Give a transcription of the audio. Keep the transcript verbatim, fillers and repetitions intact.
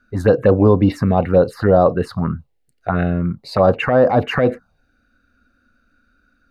is that there will be some adverts throughout this one. Um, so I've tried, I've tried